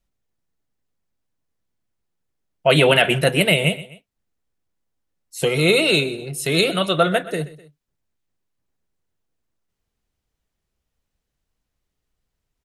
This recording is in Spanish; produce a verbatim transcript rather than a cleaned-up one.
Oye, buena pinta tiene, ¿eh? Sí, sí, no, totalmente.